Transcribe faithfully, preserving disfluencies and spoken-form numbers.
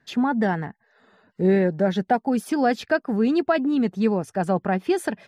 чемодана. «Э, даже такой силач, как вы, не поднимет его», — сказал профессор